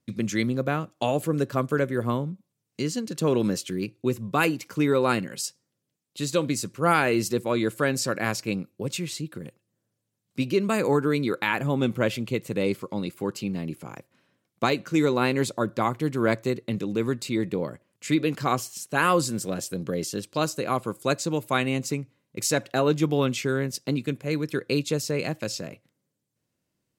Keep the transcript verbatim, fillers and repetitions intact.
you've been dreaming about, all from the comfort of your home, isn't a total mystery with Byte clear aligners. Just don't be surprised if all your friends start asking, what's your secret? Begin by ordering your at-home impression kit today for only fourteen ninety-five dollars. Byte clear aligners are doctor-directed and delivered to your door. Treatment costs thousands less than braces, plus they offer flexible financing, accept eligible insurance, and you can pay with your H S A F S A.